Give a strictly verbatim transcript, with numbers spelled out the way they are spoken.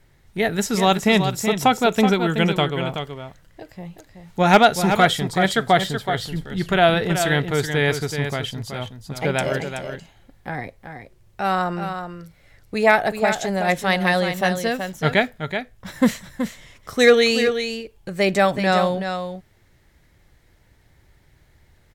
Yeah, this is yeah, a lot of tangents. Let's talk about Let's things talk that we were going to talk about. talk about. Okay. Okay. Well, how about well, some how questions? About some questions? Answer questions, questions first. You, you put out an Instagram, Instagram post to ask us some questions, so let's so. go that route. That route. All right. All right. Um, um, we got a we question got a that question I find highly, find offensive. highly offensive. Okay. Okay. Clearly, Clearly, they don't they know. Don't know